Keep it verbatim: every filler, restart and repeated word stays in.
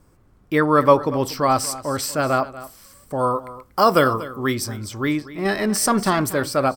irrevocable trusts are set up for other reasons, Re- and sometimes they're set up